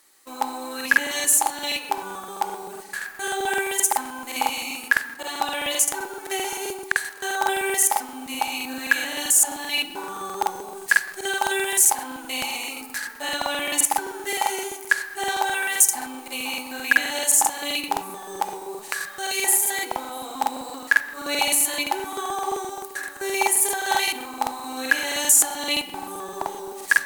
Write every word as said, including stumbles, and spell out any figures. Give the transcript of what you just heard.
Oh, yes, I know. Power is coming, power is coming, power is coming. Oh, yes, I know. Power is coming, power is coming, power is coming. Oh, yes, I know. Oh, yes, I know. Oh, yes, I know. Oh, yes, I know. Yes, I know.